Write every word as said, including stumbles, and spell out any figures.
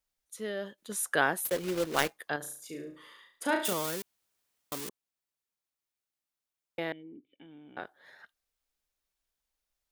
to discuss that he would like us to touch on. Um, and uh,